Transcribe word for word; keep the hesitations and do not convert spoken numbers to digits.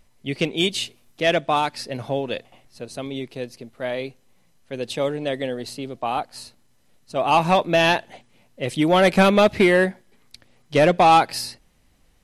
You can each get a box and hold it. So some of you kids can pray for the children. They're going to receive a box. So I'll help Matt. If you want to come up here, get a box.